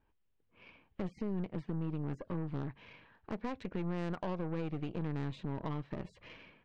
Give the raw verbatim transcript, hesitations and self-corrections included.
As soon as the meeting was over, I practically ran all the way to the international office.